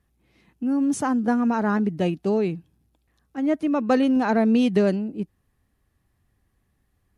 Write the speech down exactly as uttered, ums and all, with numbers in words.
Ngem sanda nga maaramid daytoy. Anya ti mabalin nga aramidon it